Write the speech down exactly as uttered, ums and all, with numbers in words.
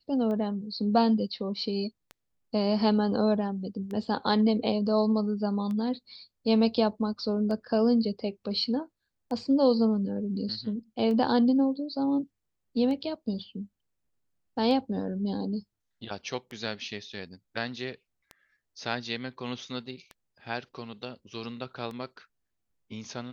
Sen öğrenmiyorsun. Ben de çoğu şeyi e, hemen öğrenmedim. Mesela annem evde olmadığı zamanlar yemek yapmak zorunda kalınca tek başına aslında o zaman Hı hı. öğreniyorsun. Evde annen olduğu zaman yemek yapmıyorsun. Ben yapmıyorum yani. Ya çok güzel bir şey söyledin. Bence sadece yemek konusunda değil, her konuda zorunda kalmak insanın